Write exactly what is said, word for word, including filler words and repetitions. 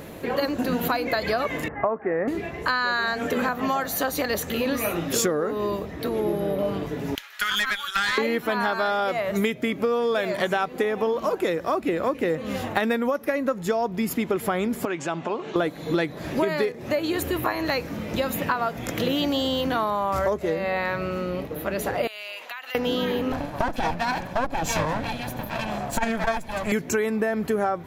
them to find a job. Okay. And to have more social skills. To, sure. To, to live in life and have a yes. meet people and yes. adaptable. Okay, okay, okay. And then what kind of job these people find, for example? Like, like well, if they... they used to find like jobs about cleaning or okay. um, for example, gardening. Okay, that, okay, sure. So you guys, you train them to have